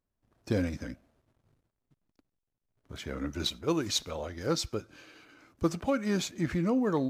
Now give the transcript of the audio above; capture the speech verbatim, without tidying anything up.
to anything. Unless you have an invisibility spell, I guess. But, but the point is, if you know where to